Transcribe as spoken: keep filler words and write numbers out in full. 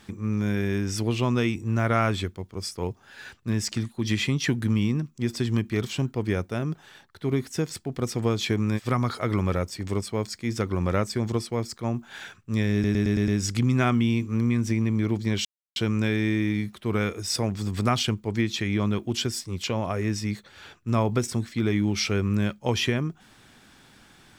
złożonej na razie po prostu z kilkudziesięciu gmin. Jesteśmy pierwszym powiatem, który chce współpracować w ramach aglomeracji wrocławskiej, z aglomeracją wrocławską, z gminami, między innymi również, które są w naszym powiecie i one uczestniczą, a jest ich na obecną chwilę już osiem.